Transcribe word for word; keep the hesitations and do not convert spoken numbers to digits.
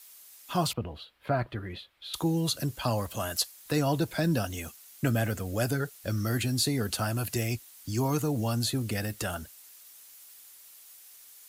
Hospitals, factories, schools, and power plants, they all depend on you. No matter the weather, emergency, or time of day, you're the ones who get it done.